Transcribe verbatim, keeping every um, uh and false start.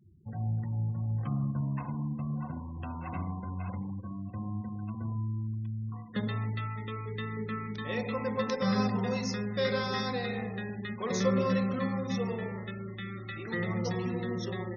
E come potevamo noi sperare, col suo amore incluso in un mondo chiuso,